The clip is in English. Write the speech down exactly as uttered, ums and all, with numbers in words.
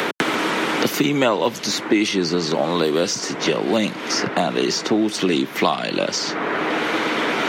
The female of the species has only vestigial wings and is totally flyless.